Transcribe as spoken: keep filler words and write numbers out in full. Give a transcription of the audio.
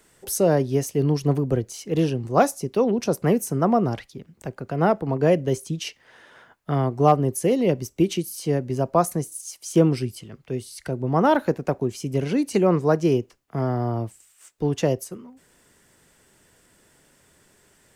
Если нужно выбрать режим власти, то лучше остановиться на монархии, так как она помогает достичь э, главной цели – обеспечить безопасность всем жителям. То есть как бы монарх – это такой вседержитель, он владеет, э, получается, ну,